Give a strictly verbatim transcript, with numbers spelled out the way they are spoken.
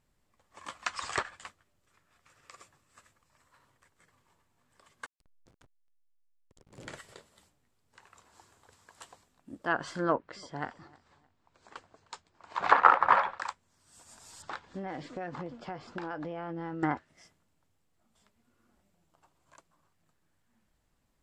That's a lock set. Let's go for testing out the N M X.